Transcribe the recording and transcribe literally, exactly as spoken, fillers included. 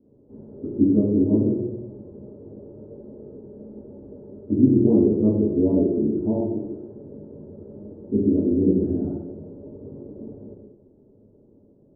You cup of water? If you just wanted a cup of water for your coffee, it'd be like a minute and a half.